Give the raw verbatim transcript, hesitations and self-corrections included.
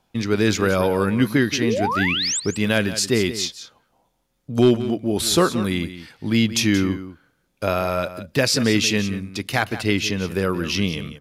with Israel or a nuclear exchange with the with the United States will will certainly lead to uh, decimation, decapitation of their regime.